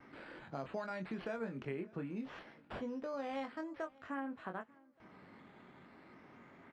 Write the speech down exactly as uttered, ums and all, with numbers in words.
Uh, four nine two seven, Kate, please. 진도의 한적한 바닷가